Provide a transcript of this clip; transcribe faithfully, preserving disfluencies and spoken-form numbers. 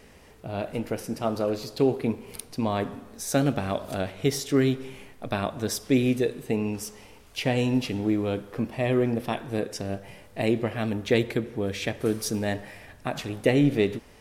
Uh, interesting times. I was just talking to my son about uh, history, about the speed that things change, and we were comparing the fact that uh, Abraham and Jacob were shepherds, and then actually David